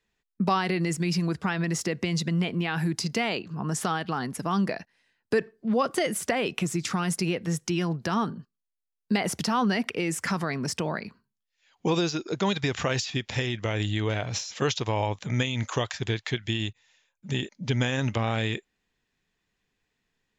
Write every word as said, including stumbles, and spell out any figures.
Biden is meeting with Prime Minister Benjamin Netanyahu today on the sidelines of UNGA. But what's at stake as he tries to get this deal done? Matt Spitalnik is covering the story. Well, there's going to be a price to be paid by the U S. First of all, the main crux of it could be the demand by